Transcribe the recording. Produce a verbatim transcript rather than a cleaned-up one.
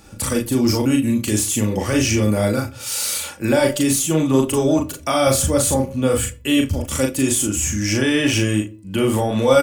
traiter aujourd'hui d'une question régionale. La question de l'autoroute A soixante-neuf. Et pour traiter ce sujet, j'ai devant moi